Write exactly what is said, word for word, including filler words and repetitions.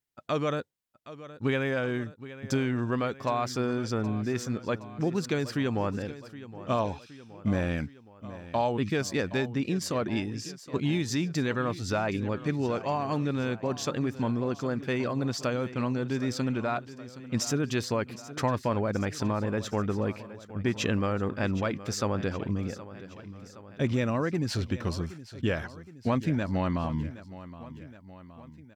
I got it. I got it. We're gonna go We're gonna do go remote classes and classes this and, and like, what was going through your mind then? Oh, man. Oh, because yeah, the the insight is well, you zigged and everyone else was zagging. Like people were like, "Oh, I'm gonna lodge something with my local M P. I'm gonna stay open. I'm gonna do this. I'm gonna do that." Instead of just like trying to find a way to make some money, they just wanted to like bitch and moan and wait for someone to help them again. Again, I reckon this was because of yeah. One thing that my mum